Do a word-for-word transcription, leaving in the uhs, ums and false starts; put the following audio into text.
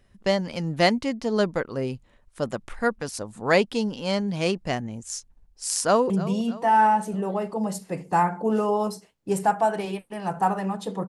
been invented deliberately for the purpose of raking in halfpennies. So, Invitas y luego hay como espectáculos y está padre ir en la tarde noche porque